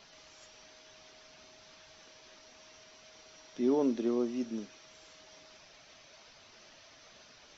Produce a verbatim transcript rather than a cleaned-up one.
Пион древовидный.